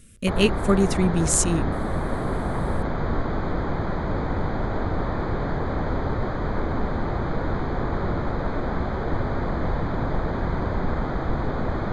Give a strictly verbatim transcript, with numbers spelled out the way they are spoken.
In eight forty-three B C,